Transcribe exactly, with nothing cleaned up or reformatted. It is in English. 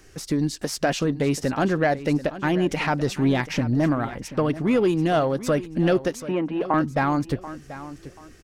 students, especially based in undergrad, think that I need to have this reaction memorized. But like really, no, it's like note that C and D aren't balanced.